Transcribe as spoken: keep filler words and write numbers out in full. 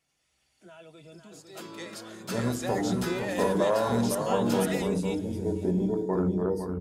Ya nos tomó un poco, retenido por el brazo.